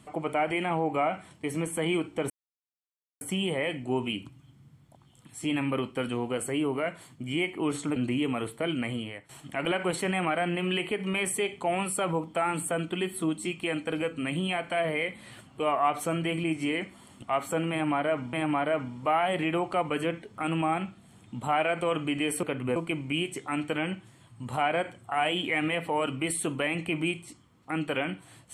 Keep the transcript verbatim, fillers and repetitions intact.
आपको बता देना होगा। तो इसमें सही उत्तर सी है, गोबी। सी नंबर उत्तर जो होगा सही होगा। ये उष्णकटिबंधीय मरुस्थल नहीं है। अगला क्वेश्चन है हमारा, निम्नलिखित में से कौन सा भुगतान संतुलित सूची के अंतर्गत नहीं आता है? तो ऑप्शन देख लीजिए। ऑप्शन में हमारा में हमारा बाह्य ऋणों का बजट अनुमान, भारत और विदेशों के बीच अंतरण, भारत आई एम एफ और विश्व बैंक के बीच अंतरण,